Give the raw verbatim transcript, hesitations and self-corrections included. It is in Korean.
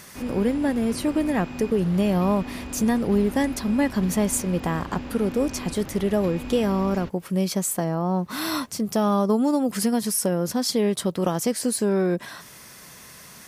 오랜만에 출근을 앞두고 있네요. 지난 오 일간 정말 감사했습니다. 앞으로도 자주 들으러 올게요. 라고 보내주셨어요. 진짜 너무너무 고생하셨어요. 사실 저도 라섹 수술